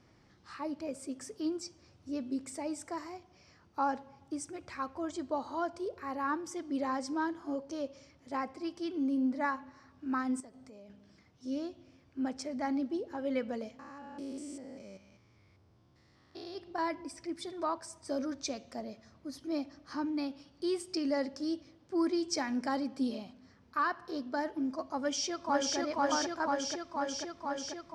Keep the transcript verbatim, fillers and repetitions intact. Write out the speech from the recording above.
Height है six inch, ये big size का है और इसमें ठाकुर जी बहुत ही आराम से विराजमान होके रात्रि की निंद्रा मान सकते हैं। ये मच्छरदानी भी अवेलेबल है। एक बार डिस्क्रिप्शन बॉक्स ज़रूर चेक करें, उसमें हमने इस डीलर की पूरी जानकारी दी है। आप एक बार उनको अवश्य कॉल करें।